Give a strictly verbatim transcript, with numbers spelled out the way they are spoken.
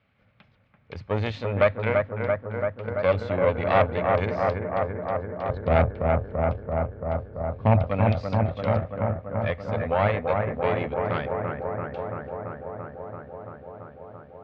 This position vector tells you where the object is. Components which are x and y that vary with time.